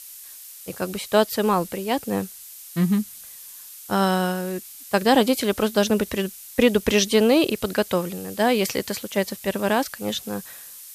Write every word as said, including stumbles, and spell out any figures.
И как бы ситуация малоприятная. Угу. Тогда родители просто должны быть предупреждены и подготовлены. Да? Если это случается в первый раз, конечно,